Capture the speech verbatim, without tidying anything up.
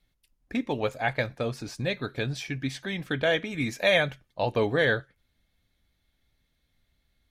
People with acanthosis nigricans should be screened for diabetes and, although rare,